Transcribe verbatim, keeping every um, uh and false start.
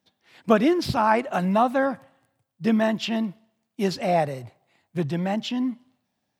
But inside, another dimension is added. The dimension